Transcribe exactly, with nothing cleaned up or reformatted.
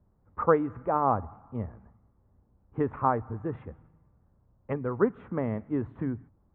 praise God in his high position. And the rich man is to